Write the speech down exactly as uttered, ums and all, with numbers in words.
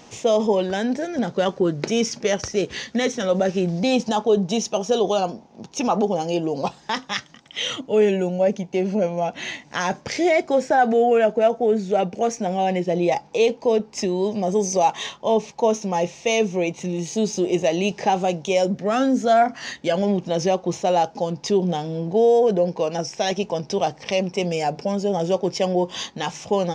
Soho London na ko ko disperser net na lobaki dis na ko disperser le ti maboko na ngelongwa oh elongwa qui était vraiment après que ça bon la ko ko zo brosse na nga ezali ya Eco Tool na so of course my favorite lisusu ezali Cover Girl bronzer yango mutu na zo ko sala contour na ngo donc on a sala ki contour à crème te mais ya bronzer na zo ko tiango na front